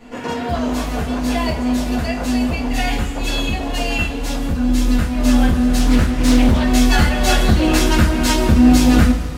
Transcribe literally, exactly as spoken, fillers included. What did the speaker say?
Дядечка, какой ты красивый! Вот, какой хороший!